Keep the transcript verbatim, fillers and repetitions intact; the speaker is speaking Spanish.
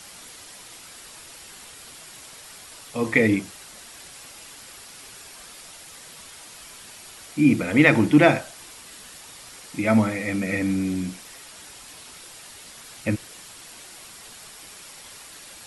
Ok. Y para mí la cultura, digamos, en, en- en-